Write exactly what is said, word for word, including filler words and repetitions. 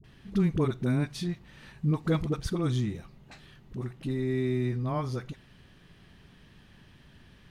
muito importante no campo da psicologia, porque nós aqui